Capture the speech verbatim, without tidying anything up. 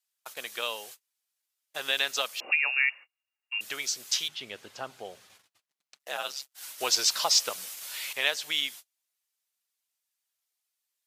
not gonna go, and then ends up doing some teaching at the temple, as was his custom. And as we